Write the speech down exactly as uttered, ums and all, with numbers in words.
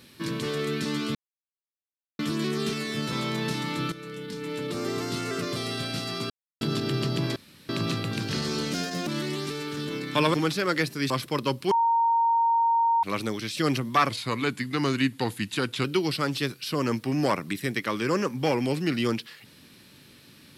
Hola, comencem aquesta edició de l'Esport al Punt. Les negociacions Barça-Atlètic de Madrid pel fitxatge d'Hugo Sánchez són en punt mort. Vicente Calderón vol molts milions